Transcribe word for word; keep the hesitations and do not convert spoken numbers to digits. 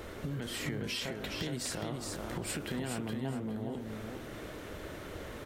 Monsieur Jacques Pélissard pour soutenir l'amendement numéro